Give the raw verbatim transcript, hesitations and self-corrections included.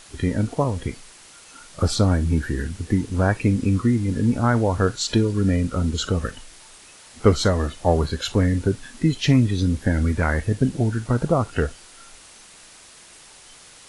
and quality, a sign, he feared, that the lacking ingredient in the eye water still remained undiscovered, though Sowers always explained that these changes in the family diet had been ordered by the doctor.